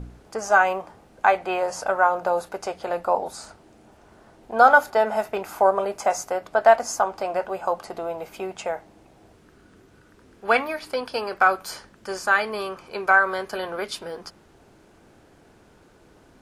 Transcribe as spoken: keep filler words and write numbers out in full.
design ideas around those particular goals. None of them have been formally tested, but that is something that we hope to do in the future. When you're thinking about designing environmental enrichment,